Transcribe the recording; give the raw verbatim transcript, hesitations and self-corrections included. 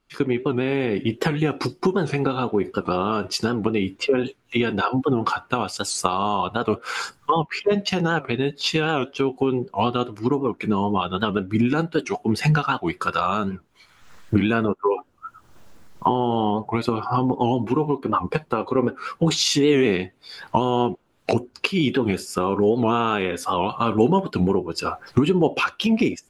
지금 이번에 이탈리아 북부만 생각하고 있거든. 지난번에 이탈리아 남부는 갔다 왔었어. 나도 어 피렌체나 베네치아 쪽은 어 나도 물어볼 게 너무 많아. 나는 밀란도 조금 생각하고 있거든. 밀라노도 어 그래서 한번 어 물어볼 게 많겠다. 그러면 혹시 어 어떻게 이동했어? 로마에서 아 로마부터 물어보자. 요즘 뭐 바뀐 게 있어?